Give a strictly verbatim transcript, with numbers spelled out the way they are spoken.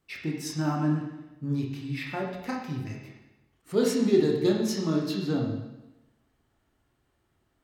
Spitznamen Niki schreibt Kaki weg. Fassen wir das Ganze mal zusammen.